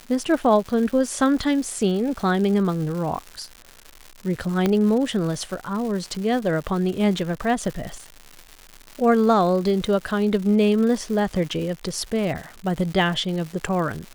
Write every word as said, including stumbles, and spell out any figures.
Mister Falkland was sometimes seen climbing among the rocks, reclining motionless for hours together upon the edge of a precipice, or lulled into a kind of nameless lethargy of despair by the dashing of the torrent.